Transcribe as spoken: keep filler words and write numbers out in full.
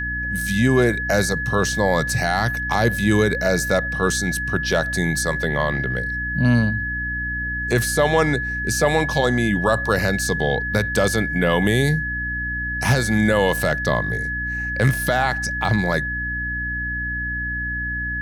view it as a personal attack. I view it as that person's projecting something onto me. Mm. If someone is someone calling me reprehensible that doesn't know me, has no effect on me. In fact, I'm like,